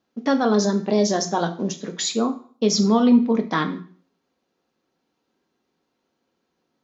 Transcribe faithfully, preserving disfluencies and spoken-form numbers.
de les empreses de la construcció és molt important.